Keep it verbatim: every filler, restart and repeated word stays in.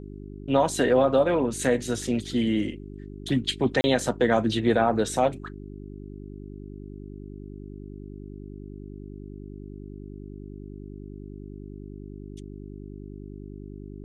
Nossa, eu adoro séries assim que, que tipo, tem essa pegada de virada, sabe?